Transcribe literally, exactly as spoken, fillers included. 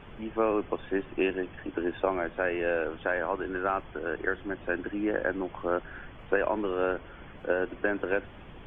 Ivo, bassist, Erik, gitarist, zanger. Zij, uh, zij hadden inderdaad uh, eerst met zijn drieën en nog uh, twee andere uh, de band de Red